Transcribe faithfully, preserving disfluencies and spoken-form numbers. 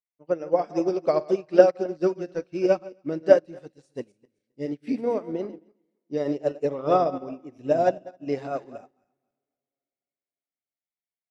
واحد يقول لك أعطيك لكن زوجتك هي من تأتي فتستلم. يعني في نوع من يعني الإرغام والإذلال لهؤلاء.